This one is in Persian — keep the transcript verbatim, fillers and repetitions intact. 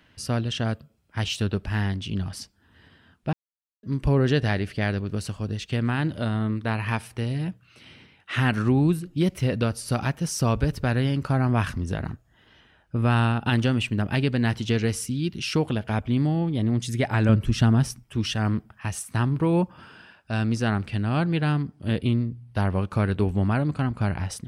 سال شاید هشتاد و پنج ایناست. و پروژه تعریف کرده بود واسه خودش که من در هفته هر روز یه تعداد ساعت ثابت برای این کارم وقت میذارم و انجامش میدم. اگه به نتیجه رسید شغل قبلیمو، یعنی اون چیزی که الان توشم هست توشم هستم رو میذارم کنار، میرم این در واقع کار دومه رو میکنم، کار اصلی.